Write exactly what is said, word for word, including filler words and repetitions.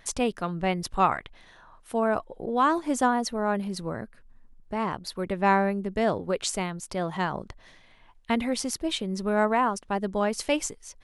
stake on Ben's part, for while his eyes were on his work, Babs were devouring the bill which Sam still held, and her suspicions were aroused by the boys' faces,